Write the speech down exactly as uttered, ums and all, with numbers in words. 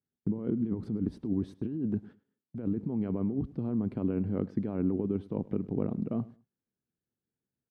Det var, blev också väldigt stor strid. Väldigt många var emot det här. Man kallar den hög cigarrlådor staplade på varandra.